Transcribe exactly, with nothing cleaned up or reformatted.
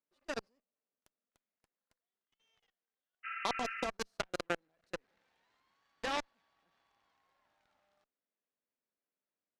I'll shove this side of the room too. Don't.